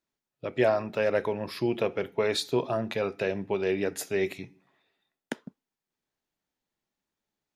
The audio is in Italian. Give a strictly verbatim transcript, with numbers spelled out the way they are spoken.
La pianta era conosciuta per questo anche al tempo degli Aztechi.